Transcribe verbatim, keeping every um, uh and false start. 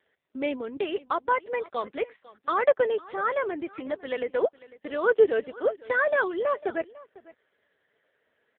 మేముండే apartment complex ఆడుకునే చాలా మంది చిన్న పిల్లలతో రోజు రోజుకు చాలా ఉల్లాసభరితం.